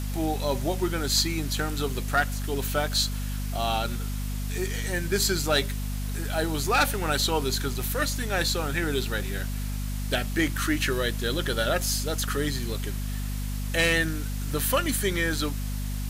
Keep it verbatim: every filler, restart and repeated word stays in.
of what we're going to see in terms of the practical effects. Uh, and this is like, I was laughing when I saw this because the first thing I saw, and here it is right here, that big creature right there. Look at that. That's that's crazy looking. And the funny thing is,